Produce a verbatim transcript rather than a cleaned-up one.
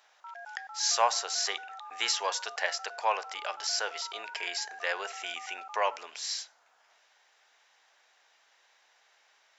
Sources said this was to test the quality of the service in case there were teething problems.